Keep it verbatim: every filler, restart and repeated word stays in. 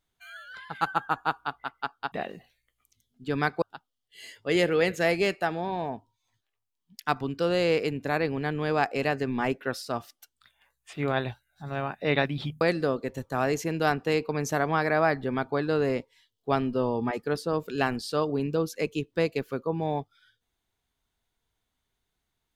Dale. Yo me acuerdo. Oye, Rubén, ¿sabes qué? Estamos a punto de entrar en una nueva era de Microsoft. Sí, vale. La nueva era digital. Me acuerdo que te estaba diciendo antes de que comenzáramos a grabar, yo me acuerdo de cuando Microsoft lanzó Windows X P, que fue como